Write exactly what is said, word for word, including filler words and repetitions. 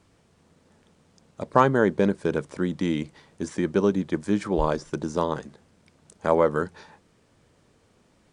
A primary benefit of three D is the ability to visualize the design. However,